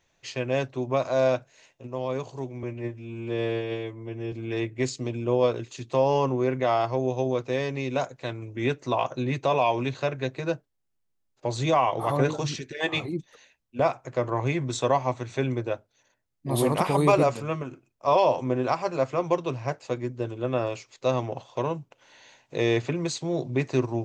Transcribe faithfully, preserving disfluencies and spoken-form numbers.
شناته بقى، ان هو يخرج من ال من الجسم اللي هو الشيطان ويرجع هو هو تاني. لا كان بيطلع ليه طلعة وليه خارجة كده فظيعة، وبعد اه كده لا يخش تاني. رهيب. لا كان رهيب بصراحة في الفيلم ده. ومن نظراته احد قوية بقى جدا. الافلام ال- اه من احد الافلام برضو الهادفة جدا اللي انا شفتها مؤخرا، آه، فيلم اسمه بيت الروبي.